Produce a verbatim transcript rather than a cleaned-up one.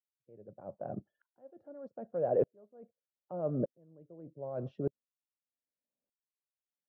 about them. I have a ton of respect for that. It feels like um, in Legally Blonde, she was